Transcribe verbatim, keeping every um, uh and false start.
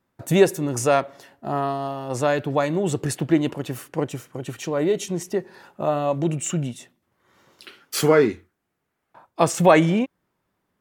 ответственных за, за эту войну, за преступления против, против, против человечности, будут судить. Свои? А свои